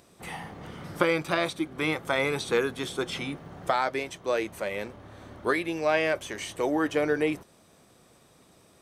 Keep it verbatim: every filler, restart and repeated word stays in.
Fantastic vent fan instead of just a cheap five inch blade fan. Reading lamps, there's storage underneath.